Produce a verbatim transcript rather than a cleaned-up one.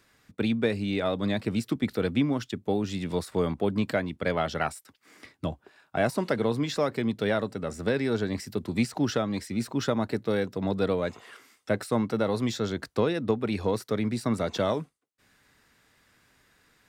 príbehy alebo nejaké výstupy, ktoré vy môžete použiť vo svojom podnikaní pre váš rast. No a ja som tak rozmýšľal, keď mi to Jaro teda zveril, že nech si to tu vyskúšam, nech si vyskúšam, aké to je to moderovať, tak som teda rozmýšľal, že kto je dobrý host, ktorým by som začal.